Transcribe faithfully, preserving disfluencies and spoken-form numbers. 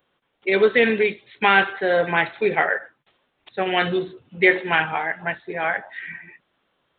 It was in response to my sweetheart, someone who's dear to my heart, my sweetheart.